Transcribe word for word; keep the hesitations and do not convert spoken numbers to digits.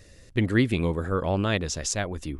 Been grieving over her all night as I sat with you.